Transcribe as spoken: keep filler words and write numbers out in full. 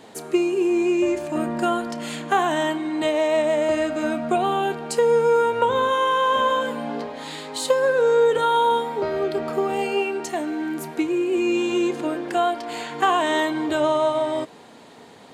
Be forgot, I never brought to mind. Should old acquaintance be forgot, and all